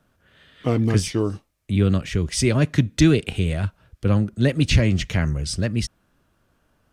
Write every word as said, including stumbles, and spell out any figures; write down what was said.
I'm not sure. You're not sure. See, I could do it here, but I'm, let me change cameras. Let me...